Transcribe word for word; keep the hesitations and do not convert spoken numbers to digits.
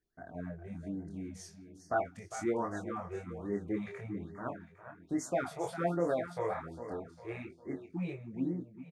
eh, di, di spartizione, no, del, del clima, si sta spostando verso l'alto e, e quindi